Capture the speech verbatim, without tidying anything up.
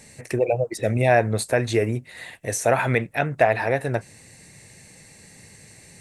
كده اللي هم بيسميها النوستالجيا دي. الصراحة من أمتع الحاجات إنك